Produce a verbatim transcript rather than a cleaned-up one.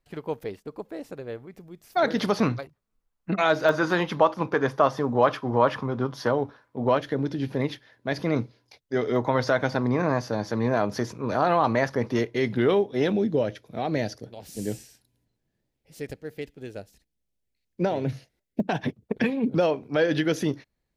que não compensa. Não compensa, né, velho? Muito, muito... Ah, que tipo assim... Mas... Às, às vezes a gente bota no pedestal, assim, o gótico, o gótico, meu Deus do céu, o gótico é muito diferente, mas que nem, eu, eu conversava com essa menina, né, essa, essa menina, não sei se, ela é uma mescla entre e-girl, emo e gótico, é uma mescla, nossa, entendeu? Receita perfeita pro desastre. Não, né? Não, mas eu digo assim,